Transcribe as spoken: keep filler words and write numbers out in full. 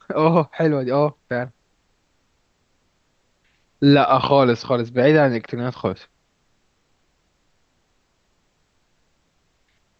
اه حلوة دي، اه فعلا. لا خالص خالص، بعيد عن الالكترونيات خالص.